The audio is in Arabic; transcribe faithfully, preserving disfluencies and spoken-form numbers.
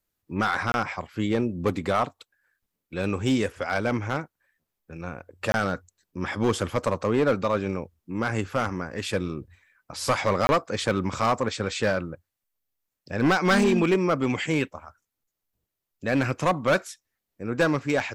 معها حرفيا بودي جارد، لأنه هي في عالمها لأنها كانت محبوسة لفترة طويلة لدرجة أنه ما هي فاهمة إيش الصح والغلط، إيش المخاطر، إيش الأشياء اللي يعني ما ما هي ملمة بمحيطها، لأنها تربت إنه دائما في أحد